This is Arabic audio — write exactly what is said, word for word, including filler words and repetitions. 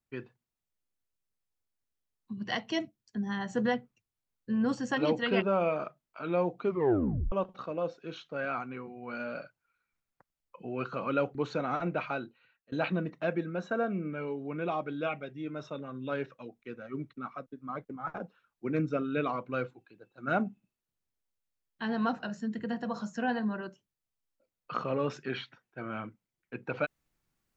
كده. متأكد؟ أنا هسيب لك نص ثانية لو تراجع. كده لو كده غلط خلاص قشطة يعني. و... وخ- ولو بص انا عندي حل، اللي احنا نتقابل مثلا ونلعب اللعبة دي مثلا لايف او كده، يمكن احدد معاك ميعاد وننزل نلعب لايف وكده. تمام. أنا موافقة، بس أنت كده هتبقى خسران المرة دي. خلاص قشطة تمام. اتفقنا.